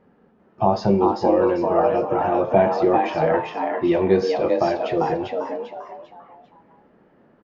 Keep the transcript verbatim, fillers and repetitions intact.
Pawson was born and brought up in Halifax, Yorkshire, the youngest of five children.